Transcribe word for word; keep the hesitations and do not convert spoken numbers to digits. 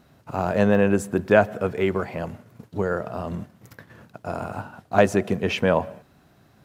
Uh, and then it is the death of Abraham, where um, uh, Isaac and Ishmael